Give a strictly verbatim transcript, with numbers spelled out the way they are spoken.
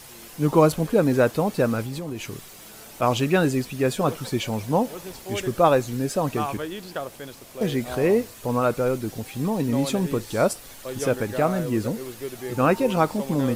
ne correspond plus à mes attentes et à ma vision des choses. Alors j'ai bien des explications à tous ces changements, mais je peux pas résumer ça en quelques mots. J'ai créé, pendant la période de confinement, une émission de podcast qui s'appelle Carnet de liaison, et dans laquelle je raconte mon métier.